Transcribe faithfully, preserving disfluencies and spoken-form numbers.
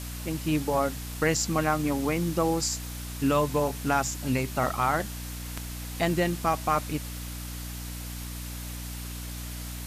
yung keyboard, press mo lang yung Windows logo plus letter R and then pop up it